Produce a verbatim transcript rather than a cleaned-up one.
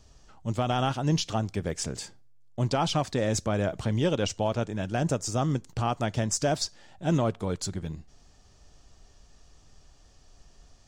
und war danach an den Strand gewechselt. Und da schaffte er es bei der Premiere der Sportart in Atlanta zusammen mit Partner Ken Steffes erneut Gold zu gewinnen.